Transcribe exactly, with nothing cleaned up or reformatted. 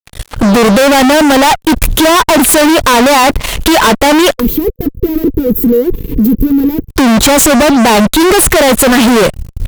दुर्दैवानं मला इतक्या अडचणी आल्यात की आता मी अशा टप्प्यावर पोहोचले जिथे मला तुमच्यासोबत बँकिंगच करायचं नाहीये.